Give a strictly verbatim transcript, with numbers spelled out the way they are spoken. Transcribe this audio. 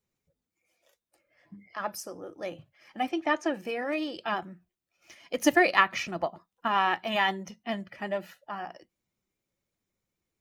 Absolutely. And I think that's a very, um it's a very actionable, uh, and and kind of, uh